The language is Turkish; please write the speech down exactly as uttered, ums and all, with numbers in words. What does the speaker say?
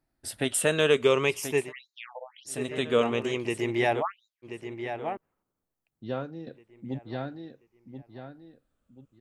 Peki senin öyle görmek istediğin, kesinlikle görmeliyim dediğin bir yer var mı? Dediğin bir yer var mı? Yani bu yani bu yani bu